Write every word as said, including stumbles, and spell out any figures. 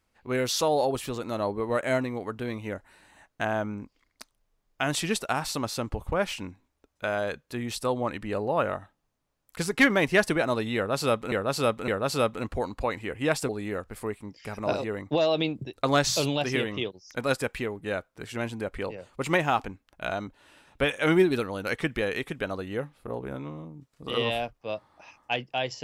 Whereas Saul always feels like, no, no, we're earning what we're doing here. Um, and she just asks him a simple question. Uh, do you still want to be a lawyer? Because keep in mind, he has to wait another year. This is a year. This is a year. This is an important point here. He has to wait a year before he can have another uh, hearing. Well, I mean, unless unless the hearing, he appeals. Unless the appeal, yeah. She mentioned the appeal, yeah. which may happen. Um, but I mean, we, we don't really know. It could be. A, it could be another year for all we know. Yeah, but I I